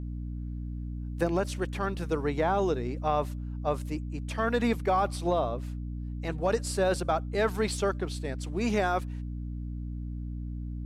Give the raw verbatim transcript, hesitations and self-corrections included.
then let's return to the reality of, of the eternity of God's love and what it says about every circumstance. We have